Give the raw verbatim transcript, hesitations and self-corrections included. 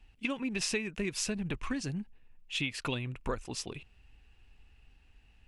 You don't mean to say that they have sent him to prison?" she exclaimed breathlessly.